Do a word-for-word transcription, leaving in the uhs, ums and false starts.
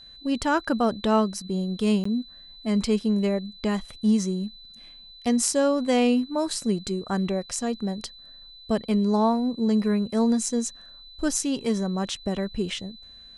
We talk about dogs being game and taking their death easy, and so they mostly do under excitement, but in long, lingering illnesses, Pussy is a much better patient.